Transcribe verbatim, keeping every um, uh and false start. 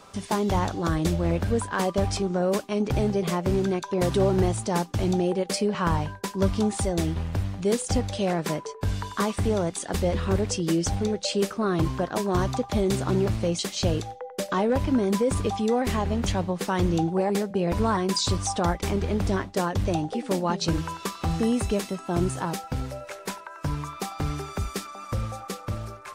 to find that line where it was either too low and ended having a neck beard or messed up and made it too high, looking silly. This took care of it. I feel it's a bit harder to use for your cheek line, but a lot depends on your face shape. I recommend this if you are having trouble finding where your beard lines should start and end. Thank you for watching. Please give the thumbs up.